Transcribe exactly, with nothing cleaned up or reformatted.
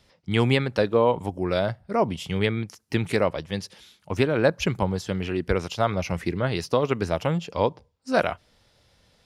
nie umiemy tego w ogóle robić, nie umiemy tym kierować, więc o wiele lepszym pomysłem, jeżeli dopiero zaczynamy naszą firmę, jest to, żeby zacząć od zera.